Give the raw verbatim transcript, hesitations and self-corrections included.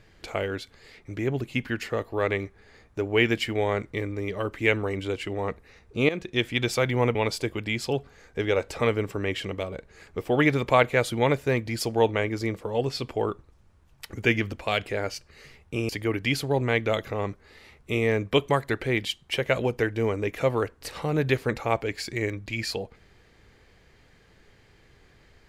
tires and be able to keep your truck running the way that you want in the R P M range that you want. And if you decide you want to want to stick with diesel, they've got a ton of information about it. Before we get to the podcast, we want to thank Diesel World Magazine for all the support that they give the podcast, and to go to diesel world mag dot com and bookmark their page. Check out what they're doing. They cover a ton of different topics in diesel.